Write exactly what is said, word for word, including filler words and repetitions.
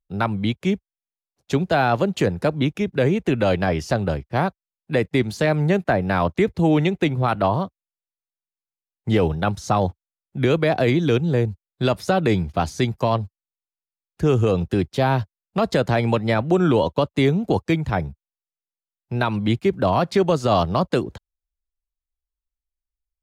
năm bí kíp. Chúng ta vẫn chuyển các bí kíp đấy từ đời này sang đời khác để tìm xem nhân tài nào tiếp thu những tinh hoa đó. Nhiều năm sau, đứa bé ấy lớn lên, lập gia đình và sinh con. Thừa hưởng từ cha, nó trở thành một nhà buôn lụa có tiếng của kinh thành. Năm bí kíp đó chưa bao giờ nó tự